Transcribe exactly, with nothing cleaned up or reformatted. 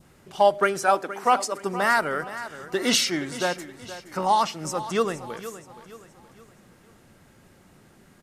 Paul brings out the crux of the matter, the issues that Colossians are dealing with.